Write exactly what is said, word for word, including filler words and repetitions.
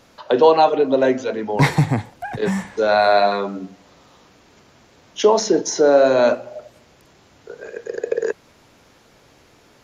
I don't have it in the legs anymore. It's um, just, it's, uh,